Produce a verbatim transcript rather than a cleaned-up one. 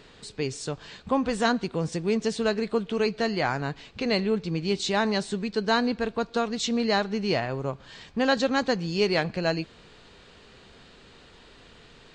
spesso con pesanti conseguenze sull'agricoltura italiana, che negli ultimi dieci anni ha subito danni per quattordici miliardi di euro. Nella giornata di ieri anche la